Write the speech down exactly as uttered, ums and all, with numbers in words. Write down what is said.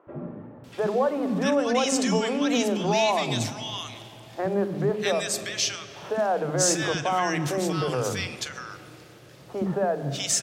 That what he's doing, what, what he's, he's doing, what he's believing is wrong. And this bishop, and this bishop said a very said profound, a very profound thing, to thing to her. He said, he said